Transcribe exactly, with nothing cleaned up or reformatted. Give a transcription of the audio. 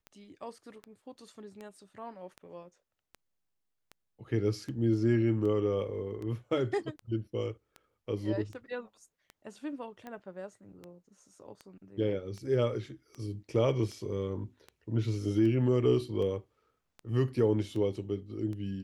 die ausgedruckten Fotos von diesen ganzen Frauen aufbewahrt. Okay, das gibt mir Serienmörder-Vibes auf jeden Fall. Also, Ja, ich glaube eher so ein bisschen. Er ist auf jeden Fall auch ein kleiner Perversling, so. Das ist auch so ein ja, Ding. ja, ist eher, ich, also klar, das, ähm, ich glaube nicht, dass es ein Serienmörder ist oder wirkt ja auch nicht so, als ob er irgendwie